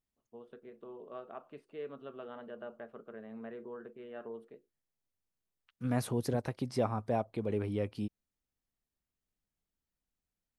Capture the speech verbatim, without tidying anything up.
हो सके तो अ, आप किसके मतलब लगाना ज़्यादा प्रेफर कर रहे हैं, मैरीगोल्ड के या रोज़ के? मैं सोच रहा था कि जहाँ पे आपके बड़े भैया की